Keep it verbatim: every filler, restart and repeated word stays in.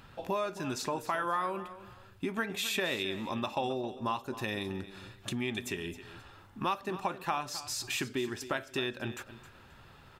Upwards in the slow fire round, you bring shame on the whole marketing community. Marketing podcasts should be respected and